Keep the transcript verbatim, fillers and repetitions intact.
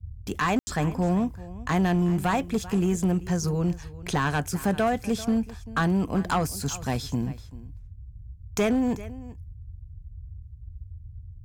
die Einschränkungen einer nun weiblich gelesenen Person klarer zu verdeutlichen, an- und auszusprechen. Denn